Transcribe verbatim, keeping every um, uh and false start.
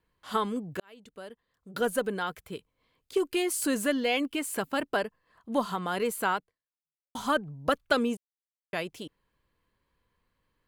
हम गाइड पर गज़बनाक थे क्योंकि स्विट्ज़रलैंड के सफ़र पर वो हमारे साथ बहुत बदतमीज़ी से पेश आई थी।